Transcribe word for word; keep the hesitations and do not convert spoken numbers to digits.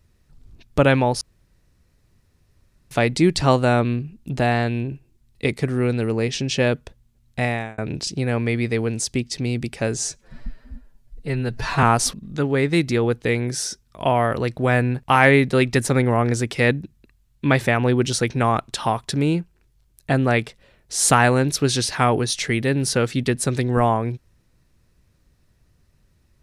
But I'm also, if I do tell them, then it could ruin the relationship, and, you know, maybe they wouldn't speak to me because in the past, the way they deal with things are like when I like did something wrong as a kid, my family would just like not talk to me, and like silence was just how it was treated. And so if you did something wrong,